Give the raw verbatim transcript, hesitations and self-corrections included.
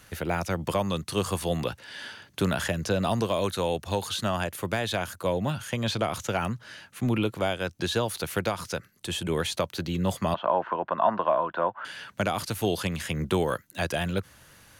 Even later brandend teruggevonden. Toen agenten een andere auto op hoge snelheid voorbij zagen komen, gingen ze erachteraan. Vermoedelijk waren het dezelfde verdachten. Tussendoor stapte die nogmaals over op een andere auto, maar de achtervolging ging door. Uiteindelijk